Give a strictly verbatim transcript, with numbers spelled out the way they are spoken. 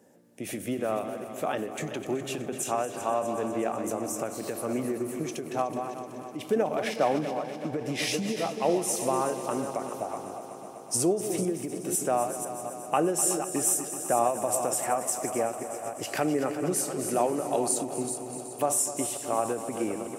wie viel wir da für eine Tüte Brötchen bezahlt haben, wenn wir am Samstag mit der Familie gefrühstückt haben. Ich bin auch erstaunt über die schiere Auswahl an Backwaren. So viel gibt es da. Alles ist da, was das Herz begehrt. Ich kann mir nach Lust und Laune aussuchen, was ich gerade begehre.